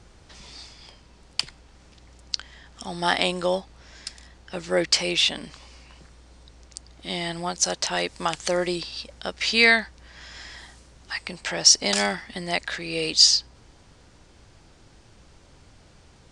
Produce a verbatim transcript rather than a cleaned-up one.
on my angle of rotation. And once I type my thirty up here, I can press enter, and that creates